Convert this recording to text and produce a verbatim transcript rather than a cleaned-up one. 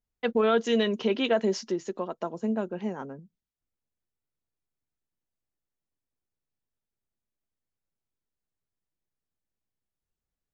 보여지는 계기가 될 수도 있을 것 같다고 생각을 해, 나는.